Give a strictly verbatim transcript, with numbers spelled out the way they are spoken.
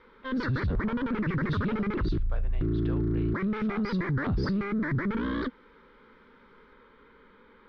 by the names Do, Re, Fa, Sol, La, Si.